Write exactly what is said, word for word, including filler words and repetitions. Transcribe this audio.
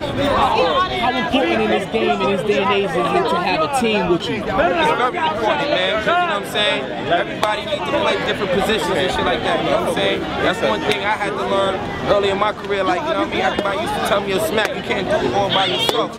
How important in this game, in this day and age, is it to have a team with you? It's very important, man. You know what I'm saying? Everybody needs to play different positions and shit like that. You know what I'm saying? That's one thing I had to learn early in my career. Like, you know what I mean? Everybody used to tell me, yo, Smack, you can't do it all by yourself.